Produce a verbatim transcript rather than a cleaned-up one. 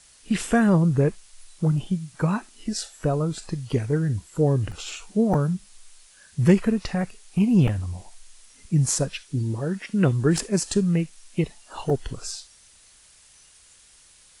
he found that when he got his fellows together and formed a swarm, they could attack any animal in such large numbers as to make it helpless.